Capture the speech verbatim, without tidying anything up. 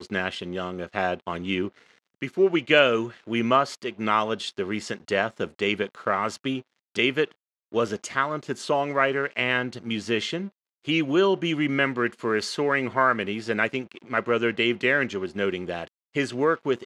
Nash and Young have had on you. Before we go, we must acknowledge the recent death of David Crosby. David was a talented songwriter and musician. He will be remembered for his soaring harmonies, and I think my brother Dave Derringer was noting that. His work with